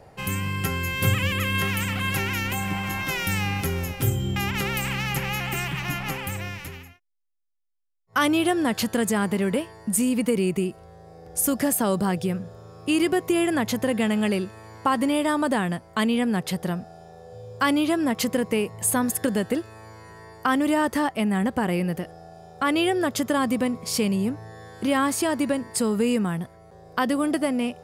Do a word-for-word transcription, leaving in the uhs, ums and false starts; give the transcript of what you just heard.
അനിഴം നക്ഷത്രജാതരുടെ ജീവിതരീതി. സുഖസൗഭാഗ്യം. ഇരുപത്തിയേഴ് നക്ഷത്രഗണങ്ങളിൽ പതിനേഴാമതാണ് അനിഴം നക്ഷത്രം. അനിഴം നക്ഷത്രത്തെ സംസ്കൃതത്തിൽ അനുരാധ എന്നാണ് പറയുന്നത്. അനിഴം നക്ഷത്രാധിപൻ ശനിയും രാശ്യാധിപൻ ചൊവ്വയുമാണ്. അതുകൊണ്ട് തന്നെ